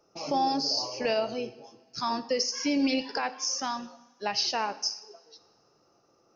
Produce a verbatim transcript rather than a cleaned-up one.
Alphonse Fleury, trente-six mille quatre cents La Châtre